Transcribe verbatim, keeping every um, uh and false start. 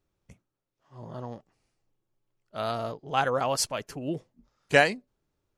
Oh, I don't. Uh, Lateralis by Tool. Okay.